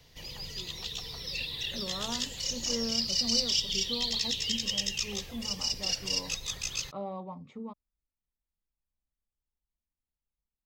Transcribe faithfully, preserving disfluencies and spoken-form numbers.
有啊，就是好像我也有过，比如说我还挺喜欢一部动漫嘛，叫做呃网球王。